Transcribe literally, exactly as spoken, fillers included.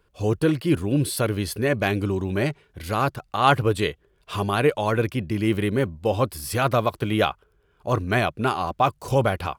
Hotel کی room service نے بنگلورو میں رات آٹھ بجے ہمارے آرڈر کی ڈیلیوری میں بہت زیادہ وقت لیا اور میں اپنا آپا کھو بیٹھا۔